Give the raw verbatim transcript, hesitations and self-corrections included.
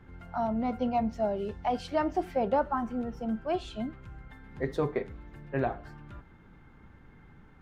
Um, nothing, I'm sorry. Actually, I'm so fed up answering the same question. It's okay. Relax.